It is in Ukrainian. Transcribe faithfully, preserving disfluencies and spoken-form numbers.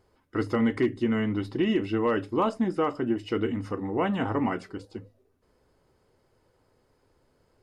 Представники кіноіндустрії вживають власних заходів щодо інформування громадськості.